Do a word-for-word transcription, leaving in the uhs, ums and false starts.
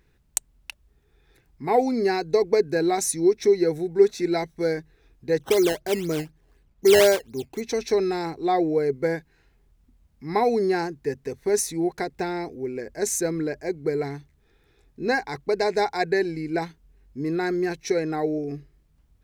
Mawunyadɔgbedela siwo tso Yevublotsi la ƒe ɖetɔ le eme kple ɖokuitsɔtsɔ na la wɔe be mawunyadeteƒe siwo katã wòle esem le egbe la, ne akpedada aɖe li la, mina míatsɔe na wo.